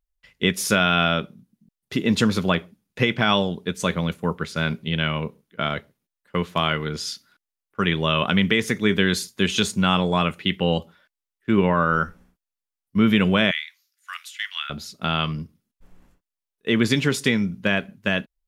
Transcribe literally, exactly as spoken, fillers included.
it's uh, in terms of like PayPal, it's like only four percent. You know, uh, Ko-Fi was pretty low. I mean, basically, there's there's just not a lot of people who are moving away from Streamlabs. Um, it was interesting that that